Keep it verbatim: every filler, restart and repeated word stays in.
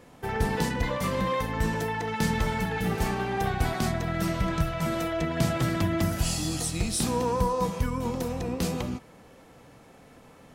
Usisopyu